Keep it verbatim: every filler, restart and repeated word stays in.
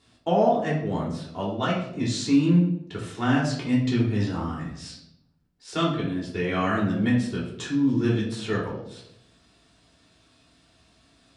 All at once a light is seen to flask into his eyes, sunken as they are in the midst of two livid circles.